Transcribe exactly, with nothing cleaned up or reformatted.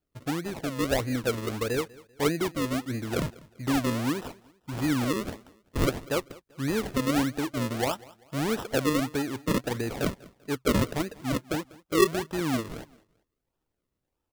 ಹಿಂದಿ ಸುದ್ದಿವಾಹಿನಿಗಳು ಎಂದರೆ NDTV India, DD news, G news, ಪ್ರಸ್ತಕ್, news ಹದಿನೆಂಟು India, news ಹದಿನೆಂಟು ಉತ್ತರ ಪ್ರದೇಶ, ಉತ್ತರಾಖಂಡ್ ಮತ್ತು ಎಬಿಪಿ ನ್ಯೂಸ್.